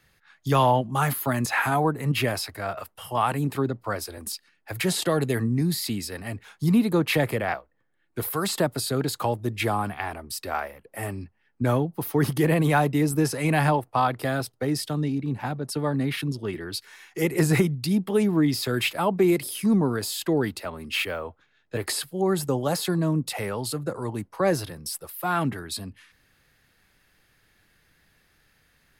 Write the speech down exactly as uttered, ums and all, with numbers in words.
Y'all, my friends Howard and Jessica of Plotting Through the Presidents have just started their new season, and you need to go check it out. The first episode is called The John Adams Diet. And no, before you get any ideas, this ain't a health podcast based on the eating habits of our nation's leaders. It is a deeply researched, albeit humorous storytelling show that explores the lesser-known tales of the early presidents, the founders, and